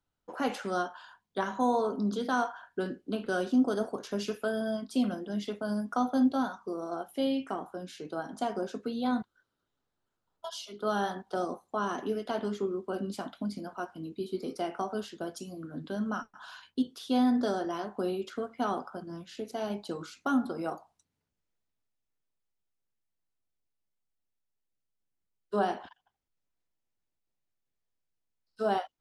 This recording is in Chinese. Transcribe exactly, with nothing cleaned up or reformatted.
快车。然后你知道伦那个英国的火车是分进伦敦是分高分段和非高分时段，价格是不一样的。高时段的话，因为大多数如果你想通勤的话，肯定必须得在高峰时段进伦敦嘛。一天的来回车票可能是在九十磅左右。对对，